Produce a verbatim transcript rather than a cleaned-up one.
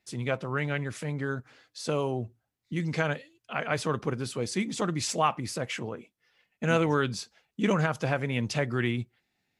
and you got the ring on your finger. So you can kind of, I, I sort of put it this way. So you can sort of be sloppy sexually. In other words, you don't have to have any integrity.